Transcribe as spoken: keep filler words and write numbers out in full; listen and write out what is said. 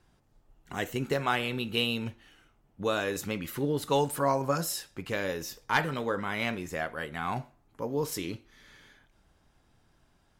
I think that Miami game was maybe fool's gold for all of us because I don't know where Miami's at right now, but we'll see.